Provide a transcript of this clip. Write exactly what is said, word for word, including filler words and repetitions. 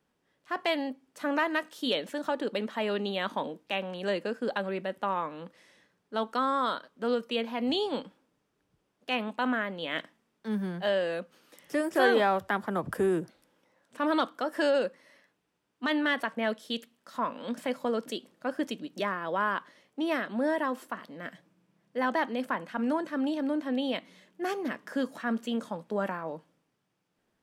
ถ้าเป็นทางด้านนักเขียนซึ่งเขาถือเป็นไพโอเนียร์ของแก๊งนี้เลยก็คืออังรีเบตองแล้วก็โดโรเธียแทนนิงแก๊งประมาณเนี้ยอือฮึเออซึ่งเซอร์เรียลตามขนบคือตามขนบก็คือมันมาจากแนวคิดของ psychology ก็คือจิตวิทยาว่าเนี่ยเมื่อเราฝันน่ะแล้วแบบในฝันทำนู่นทำนี่ทำนู่นทำนี่อ่ะนั่นน่ะคือความจริงของตัวเรา